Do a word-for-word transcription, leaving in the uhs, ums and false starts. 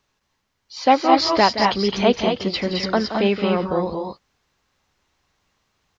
Several steps can be taken to turn this unfavorable.